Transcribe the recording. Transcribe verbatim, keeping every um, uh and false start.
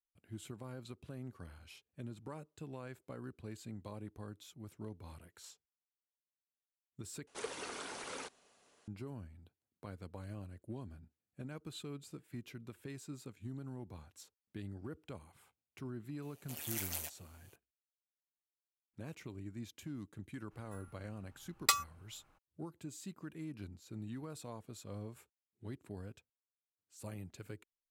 who survives a plane crash and is brought to life by replacing body parts with robotics. The sick joined by the Bionic Woman in episodes that featured the faces of human robots being ripped off to reveal a computer inside. Naturally, these two computer-powered bionic superpowers worked as secret agents in the U S office of, wait for it, Scientific